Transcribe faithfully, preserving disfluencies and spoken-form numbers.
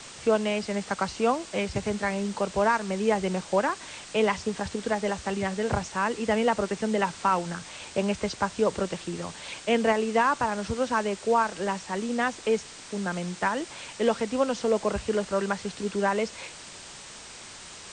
en esta ocasión eh, se centran en incorporar medidas de mejora en las infraestructuras de las salinas del Rasal y también la protección de la fauna en este espacio protegido. En realidad, para nosotros adecuar las salinas es fundamental. El objetivo no es solo corregir los problemas estructurales,